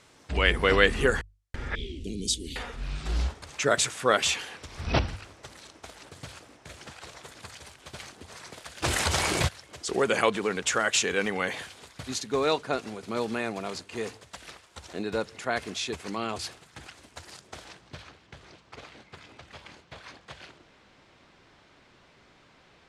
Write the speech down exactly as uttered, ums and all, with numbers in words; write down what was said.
Wait, wait, wait, here. Don't miss me. Tracks are fresh. So where the hell did you learn to track shit anyway? Used to go elk hunting with my old man when I was a kid. Ended up tracking shit for miles.